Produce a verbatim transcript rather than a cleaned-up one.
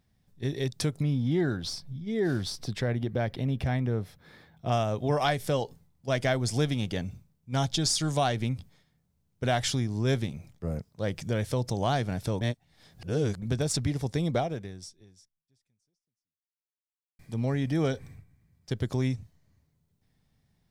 It, it took me years, years to try to get back any kind of uh, where I felt like I was living again, not just surviving, but actually living. Right. Like that I felt alive and I felt, man, ugh. But that's the beautiful thing about it is, is just consistency. The more you do it, typically